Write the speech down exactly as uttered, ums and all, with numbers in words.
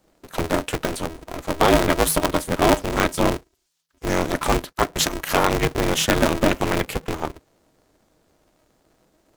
kommt der Typ dann so vorbei und er wusste auch, dass wir rauchen. Also, ja, er kommt praktisch am Kragen, gibt mir eine Schelle und will einfach meine Kippen haben.